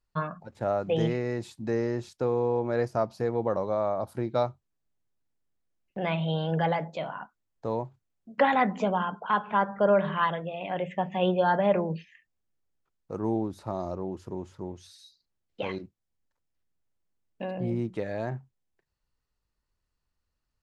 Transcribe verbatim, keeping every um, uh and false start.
हाँ, अच्छा, देश। देश देश तो मेरे हिसाब से वो बड़ा होगा, अफ्रीका। नहीं, गलत जवाब। तो गलत जवाब। आप सात करोड़ हार गए और इसका सही जवाब है रूस। रूस, हाँ, रूस रूस रूस। यस। सही। हम्म। ठीक है।